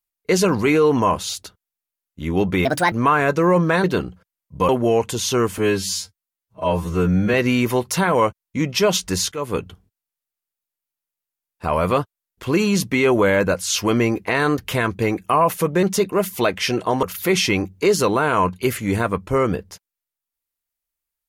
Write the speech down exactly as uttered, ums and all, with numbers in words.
is a real must. You will be able to admire the Ramadan, but the water surface of the medieval tower you just discovered. However, please be aware that swimming and camping are forbidden. Reflection on that fishing is allowed if you have a permit.